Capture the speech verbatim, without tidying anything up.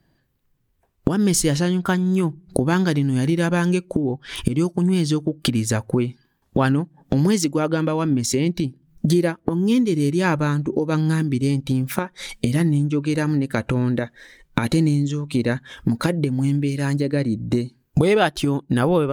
Wammese yasanyuka nnyo kubanga lino yalirabanga ekkubo ery'okunyweza okukkiriza kwe. Wano omwezi gwagamba Wammese nti, gira ongendere eri abantu obaŋŋambire nti nfa era ne njogeramu ne Katonda ate ne nzuukira mukadde mwe mbeera njagalidde. Bwe batyo nabo